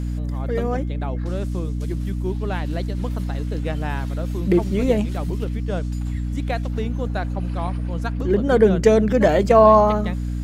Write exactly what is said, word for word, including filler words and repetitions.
Họ tấn công trận đầu của đối phương và dùng chiêu cuối của La lấy cho mất thanh tẩy từ Gala và đối phương Điệp không có những đầu bước lên phía trên. Zika tốc biến của anh ta không có một con rắc bước lính ở đường trên cứ để cho